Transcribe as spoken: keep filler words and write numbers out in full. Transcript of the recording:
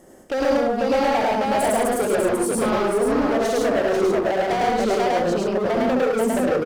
ಕೆಲವು ವಿಜ್ಞಾನ ಸಮಸ್ಯೆಗಳು ಸುಮಾರು ಒಂದು ವರ್ಷಗಳಷ್ಟು ಬರಲಾಗಿ